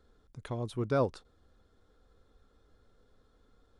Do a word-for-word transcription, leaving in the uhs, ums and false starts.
The cards were dealt.